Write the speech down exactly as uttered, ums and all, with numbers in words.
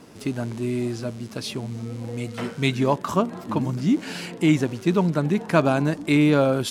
Dans des habitations médi- médiocres, comme on dit, et ils habitaient donc dans des cabanes. Et euh,